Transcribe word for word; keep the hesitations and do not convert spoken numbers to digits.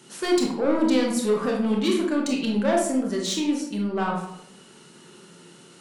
Static audience will have no difficulty in guessing that she is in love.